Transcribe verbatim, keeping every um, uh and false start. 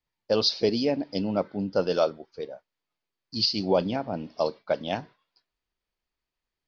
Els ferien en una punta de l'Albufera, i si guanyaven el canyar